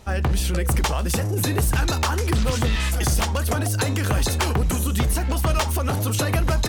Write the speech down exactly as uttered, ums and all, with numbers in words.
Halt mich schon längst gewarnt, ich hätten sie nicht einmal angenommen. Ich hab manchmal nicht eingereicht und du so die Zeit muss man opfern, noch zum Steigern bleibt